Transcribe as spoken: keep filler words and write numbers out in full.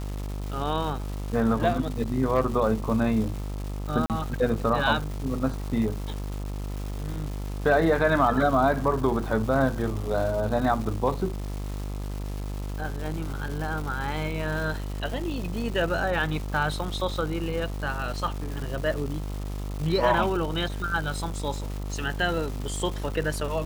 اه. يعني لا ما... الأغنية دي برضه أيقونية. فيلم اه تاني بصراحة العب. بحبه ناس كتير. مم. في أي أغاني معلقة معاك برضه بتحبها غير آه، أغاني عبد الباسط؟ اغاني معلقه معايا، اغاني جديده بقى يعني بتاع عصام صاصا دي اللي هي بتاع صاحبي من غبائه دي. دي انا اه. اول اغنيه اسمعها لعصام صاصا، سمعتها بالصدفه كده سواء